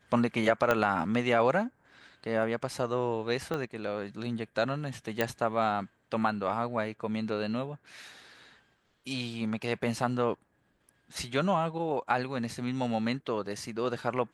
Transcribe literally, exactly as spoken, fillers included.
Ponle que ya para la media hora que había pasado eso de que lo, lo inyectaron, este ya estaba tomando agua y comiendo de nuevo. Y me quedé pensando, si yo no hago algo en ese mismo momento, decido dejarlo